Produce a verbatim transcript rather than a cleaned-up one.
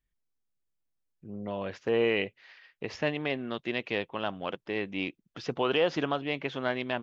No, este, este anime no tiene que ver con la muerte. di- Se podría decir más bien que es un anime